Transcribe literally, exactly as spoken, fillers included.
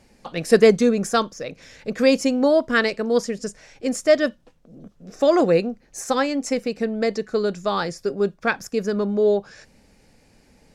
So they're doing something and creating more panic and more seriousness instead of following scientific and medical advice that would perhaps give them a more